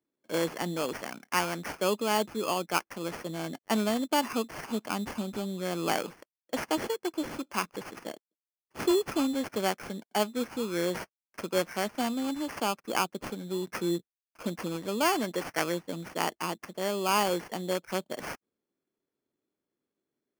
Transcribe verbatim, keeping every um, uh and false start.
is amazing. I am so glad you all got to listen in and learn about Hope's take on changing your life, especially because she practices it. She changes direction every few years to give her family and herself the opportunity to continue to learn and discover things that add to their lives and their purpose.